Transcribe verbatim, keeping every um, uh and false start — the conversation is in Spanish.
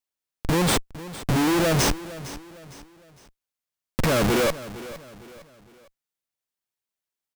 figuras. Claro, pero